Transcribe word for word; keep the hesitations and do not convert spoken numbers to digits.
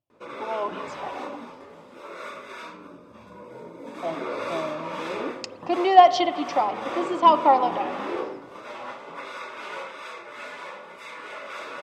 below his head. Couldn't do that shit if you tried, but this is how Carlo died.